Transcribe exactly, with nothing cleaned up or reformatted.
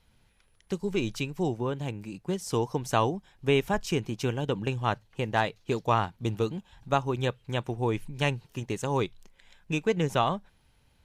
Thưa quý vị, Chính phủ vừa ban hành nghị quyết số không sáu về phát triển thị trường lao động linh hoạt, hiện đại, hiệu quả, bền vững và hội nhập nhằm phục hồi nhanh kinh tế xã hội. Nghị quyết nêu rõ,